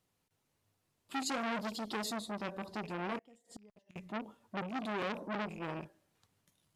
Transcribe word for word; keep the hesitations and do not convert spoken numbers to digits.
Plusieurs modifications sont apportées dans l'accastillage du pont, le bout-dehors ou les voiles.